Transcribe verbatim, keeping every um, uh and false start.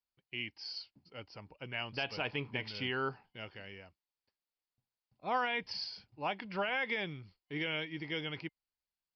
eights at some point announced. That's I think next the, year. Okay, yeah. All right, Like a Dragon. Are you gonna you think you're gonna keep